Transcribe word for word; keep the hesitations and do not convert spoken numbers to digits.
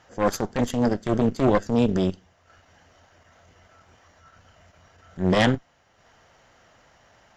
Also pinching of the tubing too if need be. And then